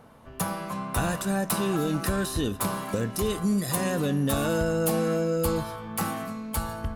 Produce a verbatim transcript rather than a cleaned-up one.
I tried to in cursive, but didn't have enough.